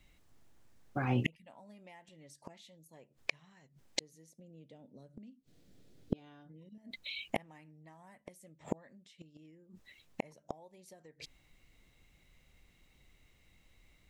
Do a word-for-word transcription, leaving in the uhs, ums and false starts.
Right. I can only imagine his questions like, God, does this mean you don't love me? Yeah. Am I not as important to you as all these other people?